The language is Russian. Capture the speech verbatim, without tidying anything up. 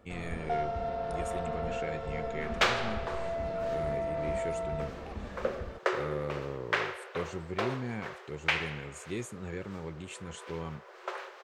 И если не помешает некая травма или еще что-нибудь. В то же время, в то же время здесь, наверное, логично, что